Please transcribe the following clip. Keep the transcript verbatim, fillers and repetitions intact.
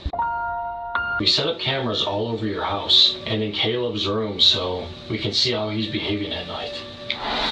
We set up cameras all over your house and in Caleb's room so we can see how he's behaving at night.